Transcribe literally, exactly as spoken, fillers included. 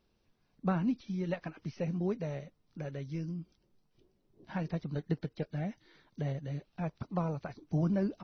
បាទនេះជាលក្ខណៈពិសេសមួយដែលដែលយើងហៅថាចំណុចដឹកទឹកចិត្តដែរដែលដែលអាចផ្ដល់អត្តសញ្ញាណនៅ